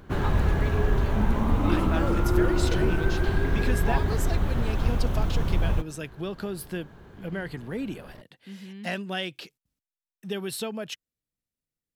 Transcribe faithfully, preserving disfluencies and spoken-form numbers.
I know, it's very strange. Because that was like when Yankee Hotel Foxtrot came out, it was like Wilco's the American Radiohead. Mm-hmm. And like there was so much